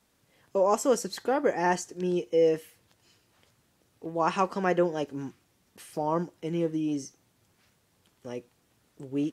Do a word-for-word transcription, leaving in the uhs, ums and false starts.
Oh, also a subscriber asked me if why how come I don't like farm any of these like wheat